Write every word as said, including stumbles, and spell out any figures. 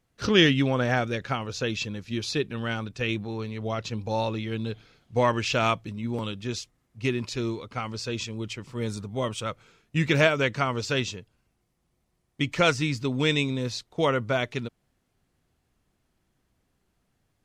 clear you want to have that conversation. If you're sitting around the table and you're watching ball or you're in the barbershop and you want to just get into a conversation with your friends at the barbershop, you can have that conversation because he's the winningest quarterback in the